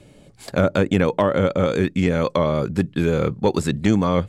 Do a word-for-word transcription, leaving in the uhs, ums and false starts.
uh, uh, you know, our, uh, uh, you know, uh, the, the what was it, Duma